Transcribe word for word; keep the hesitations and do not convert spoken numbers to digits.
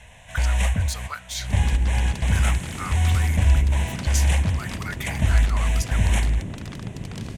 because I loved it so much. And I, I played people just like when I came back home, I was never